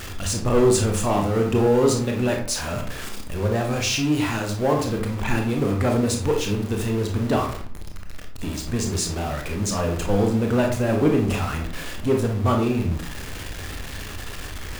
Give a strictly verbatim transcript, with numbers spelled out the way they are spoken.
I suppose her father adores and neglects her, and whenever she has wanted a companion or a governess butchered, the thing has been done. These business Americans, I am told, neglect their womenkind, give them money, and